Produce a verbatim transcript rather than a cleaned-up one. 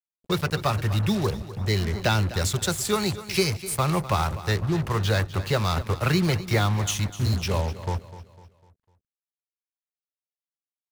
Voi fate parte di due delle tante associazioni che fanno parte di un progetto chiamato Rimettiamoci in gioco.